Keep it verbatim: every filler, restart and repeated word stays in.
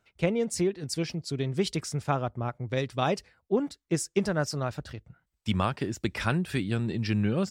Canyon zählt inzwischen zu den wichtigsten Fahrradmarken weltweit und ist international vertreten. Die Marke ist bekannt für ihren Ingenieurs-